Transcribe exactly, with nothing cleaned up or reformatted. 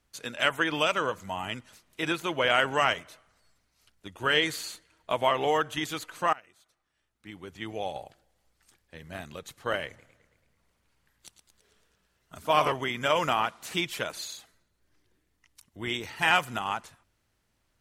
in every letter of mine. It is the way I write. The grace of our Lord Jesus Christ be with you all. Amen. Let's pray. Father, we know not, teach us. We have not,